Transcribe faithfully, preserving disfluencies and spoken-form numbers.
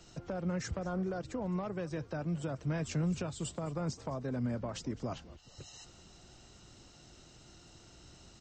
Şübhələnirlər ki, onlar vəziyyətlərini düzəltmək üçün casuslardan istifadə eləməyə başlayıblar.